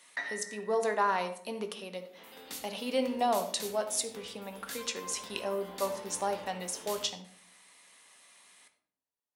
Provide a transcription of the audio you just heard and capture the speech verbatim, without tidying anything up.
His bewildered eyes indicated that he didn't know to what superhuman creatures he owed both his life and his fortune.